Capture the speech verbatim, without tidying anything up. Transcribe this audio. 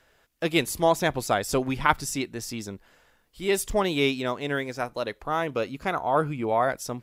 again, small sample size, so we have to see it this season. He is twenty-eight, you know, entering his athletic prime, but you kind of are who you are at some